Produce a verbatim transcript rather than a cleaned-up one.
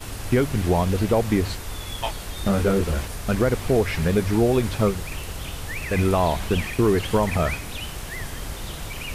He opened one that had obvious turned over, and read a portion in a drawling tone, then laughed and threw it from her.